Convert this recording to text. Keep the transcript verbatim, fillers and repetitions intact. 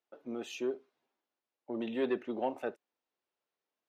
Monsieur, au milieu des plus grandes fatigues.